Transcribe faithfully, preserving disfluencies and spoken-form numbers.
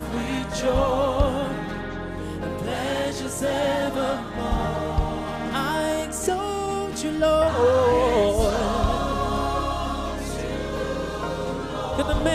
joy and pleasures evermore. I exalt you, Lord.